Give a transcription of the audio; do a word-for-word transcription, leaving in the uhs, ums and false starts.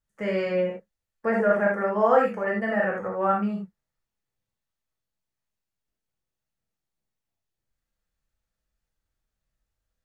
Este, pues lo reprobó y por ende me reprobó a mí.